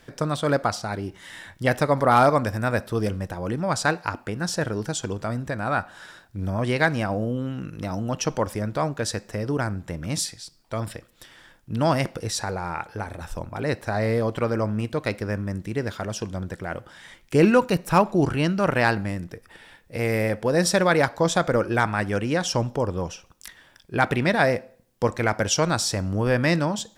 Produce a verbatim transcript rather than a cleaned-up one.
Esto no suele pasar y ya está comprobado con decenas de estudios. El metabolismo basal apenas se reduce absolutamente nada. No llega ni a un, ni a un ocho por ciento aunque se esté durante meses. Entonces, no es esa la, la razón, ¿vale? Este es otro de los mitos que hay que desmentir y dejarlo absolutamente claro. ¿Qué es lo que está ocurriendo realmente? Eh, pueden ser varias cosas, pero la mayoría son por dos. La primera es porque la persona se mueve menos